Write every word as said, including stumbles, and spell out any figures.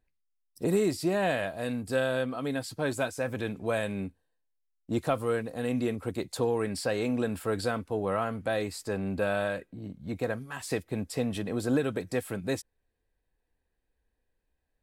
It is, yeah. And um, I mean, I suppose that's evident when you cover an, an Indian cricket tour in, say, England, for example, where I'm based, and uh, you, you get a massive contingent. It was a little bit different this